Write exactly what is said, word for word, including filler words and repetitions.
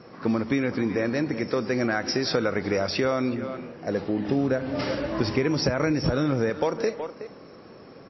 Como nos pide nuestro intendente, que todos tengan acceso a la recreación, a la cultura. Entonces queremos cerrar en el Salón de los Deportes